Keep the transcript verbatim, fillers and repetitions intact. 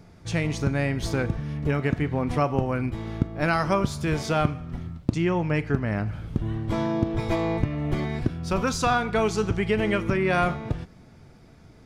change the names to, you know, get people in trouble. And and our host is um, Deal Maker Man. So this song goes at the beginning of the uh,